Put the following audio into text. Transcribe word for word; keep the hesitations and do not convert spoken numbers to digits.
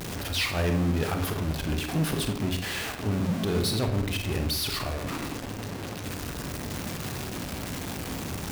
etwas schreiben. Wir antworten natürlich unverzüglich und äh, es ist auch möglich, D Ms zu schreiben.